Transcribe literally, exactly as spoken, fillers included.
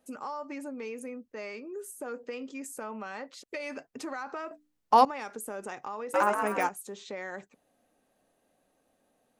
and all these amazing things. So thank you so much. Faith, to wrap up all my episodes, I always ask my guests to share